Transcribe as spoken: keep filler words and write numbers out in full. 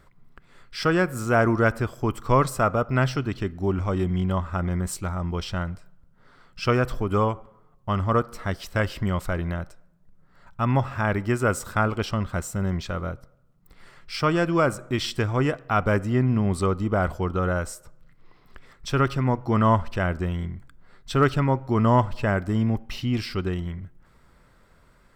شاید ضرورت خودکار سبب نشده که گلهای مینا همه مثل هم باشند. شاید خدا آنها را تک تک می آفریند، اما هرگز از خلقشان خسته نمی شود. شاید او از اشتهای ابدی نوزادی برخوردار است. چرا که ما گناه کرده ایم، چرا که ما گناه کرده ایم و پیر شده ایم.